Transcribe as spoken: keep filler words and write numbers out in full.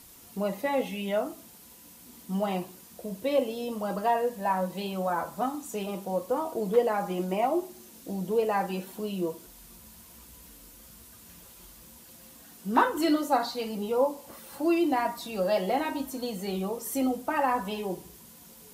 Moi faire jus, moi couper li, moi bral laver avant, c'est important. Ou doit laver main ou doit laver fruit yo. Mam di nous ça chéri yo, fruit naturel, les n'a utiliser yo, si nous pas laver yo